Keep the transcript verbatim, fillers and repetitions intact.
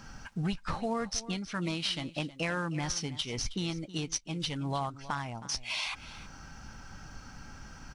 records information and error messages in its engine log files.